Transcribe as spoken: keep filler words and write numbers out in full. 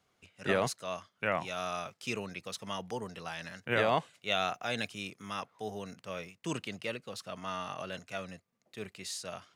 ranskaa Joo. ja kirundi, koska mä oon burundilainen. Joo. Ja ainakin mä puhun toi turkin kieli, koska mä olen käynyt Turkissa